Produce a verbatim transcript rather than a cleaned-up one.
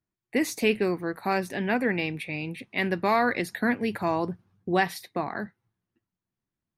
This takeover caused another name change, and the bar is currently called West Bar.